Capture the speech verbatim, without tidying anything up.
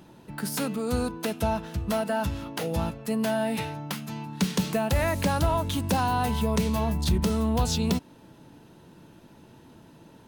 くすぶってた、まだ終わってない。誰かの期待よりも自分を信じ